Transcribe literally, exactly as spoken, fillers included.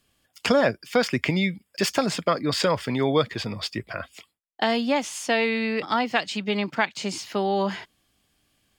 Claire, firstly, can you just tell us about yourself and your work as an osteopath? Uh, yes, so I've actually been in practice for